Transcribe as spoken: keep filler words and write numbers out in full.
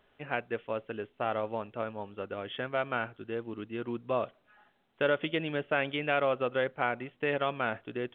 حد فاصل سراوان تا امامزاده هاشم و محدوده ورودی رودبار. ترافیک نیمه سنگین در آزادراه پردیس تهران محدوده